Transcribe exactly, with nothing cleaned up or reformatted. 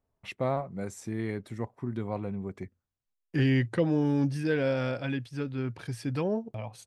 marche pas, bah, c'est toujours cool de voir de la nouveauté. Et comme on disait à à l'épisode précédent, alors